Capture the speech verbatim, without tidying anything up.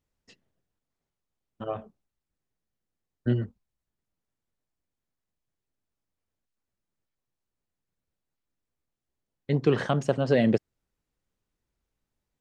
اه. مم. انتوا الخمسه في نفس يعني؟